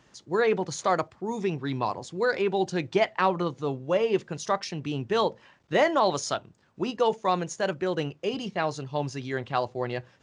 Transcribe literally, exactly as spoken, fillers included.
we're able to start approving remodels. We're able to get out of the way of construction being built. Then all of a sudden, we go from, instead of building eighty thousand homes a year in California,